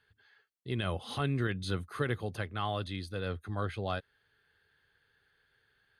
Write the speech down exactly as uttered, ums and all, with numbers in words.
you know, hundreds of critical technologies that have commercialized.